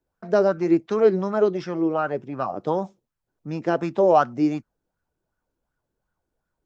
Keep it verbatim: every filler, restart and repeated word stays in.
dato addirittura il numero di cellulare privato. Mi capitò addirittura